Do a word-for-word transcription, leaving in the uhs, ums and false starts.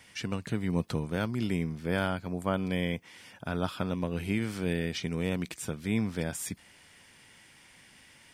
שמרכיבים אותו, והמילים, וכמובן הלחן המרהיב, שינויי המקצבים והסיפור.